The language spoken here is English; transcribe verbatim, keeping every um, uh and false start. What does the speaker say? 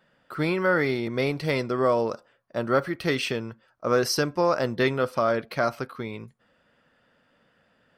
Queen Marie maintained the role and reputation of a simple and dignified Catholic queen.